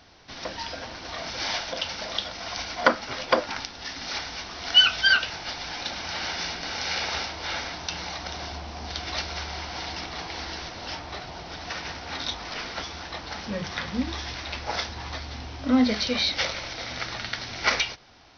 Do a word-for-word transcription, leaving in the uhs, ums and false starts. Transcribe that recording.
Mhm. No, dzieciuś.